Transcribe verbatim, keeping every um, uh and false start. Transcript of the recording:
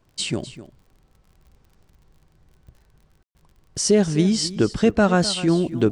Service de préparation de